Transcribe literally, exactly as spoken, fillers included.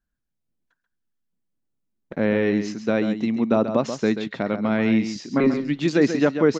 É, isso daí tem mudado bastante, cara, mas, mas me diz aí, você já foi assim